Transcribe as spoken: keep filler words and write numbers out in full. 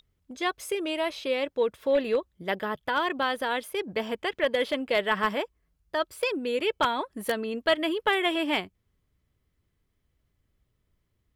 जब से मेरा शेयर पोर्टफोलियो लगातार बाजार से बेहतर प्रदर्शन कर रहा है, तब से मेरे पाँव ज़मीन पर नहीं पड़ रहे हैं।